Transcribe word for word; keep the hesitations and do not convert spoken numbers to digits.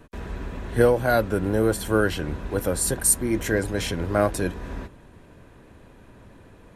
Hill had the newest version, with a six-speed transmission mounted